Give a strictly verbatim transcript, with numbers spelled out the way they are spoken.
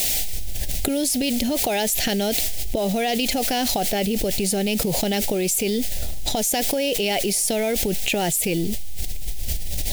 ক্ৰুচবিদ্ধ কৰা স্থানত পহৰা দি থকা শতাধিপতিজনে ঘোষণা কৰিছিল, সঁচাকৈয়ে এয়া ঈশ্বৰৰ পুত্ৰ আছিল।